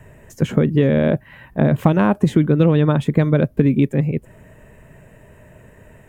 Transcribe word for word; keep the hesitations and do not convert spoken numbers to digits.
biztos, hogy uh, fanart, és úgy gondolom, hogy a másik emberet pedig Ethan Hate.